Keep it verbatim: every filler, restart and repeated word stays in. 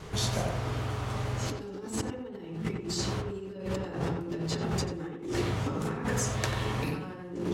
Start. Last time when I preached, we looked at um, the chapter nine of Acts, and